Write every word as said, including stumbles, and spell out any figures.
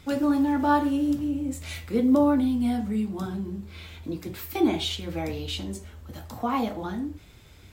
Wiggling our bodies. Good morning, everyone. And you could finish your variations with a quiet one.